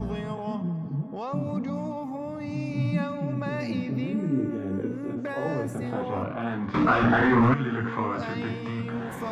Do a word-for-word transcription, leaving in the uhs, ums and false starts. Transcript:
And I, I really look forward to Big Deep.